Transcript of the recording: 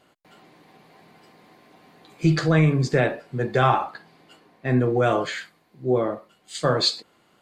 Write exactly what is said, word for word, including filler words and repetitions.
He claims that Madoc and the Welsh were first